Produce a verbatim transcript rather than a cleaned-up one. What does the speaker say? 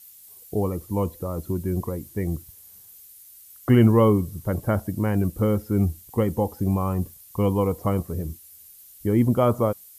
all ex-Lodge guys who are doing great things. Glyn Rhodes, a fantastic man in person, great boxing mind, got a lot of time for him. You know, even guys like